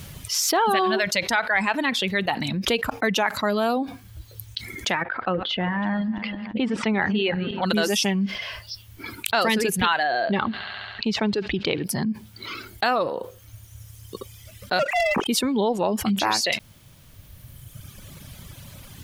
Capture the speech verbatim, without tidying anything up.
So is that another TikToker? I haven't actually heard that name. Jake or Jack Harlow. Jack. Oh, Jack. He's a singer. He is one of those. Musician. Oh, friends so he's not Pete, a. No, he's friends with Pete Davidson. Oh. Uh, he's from Louisville. Fun Interesting. Fact.